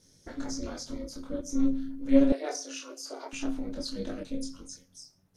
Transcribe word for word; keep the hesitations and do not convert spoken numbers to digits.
Kassenleistungen zu kürzen, wäre der erste Schritt zur Abschaffung des Solidaritätsprinzips.